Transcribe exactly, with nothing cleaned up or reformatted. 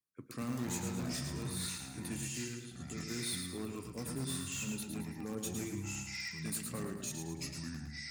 A primary challenge was interfered the list was of office and is largely discouraged.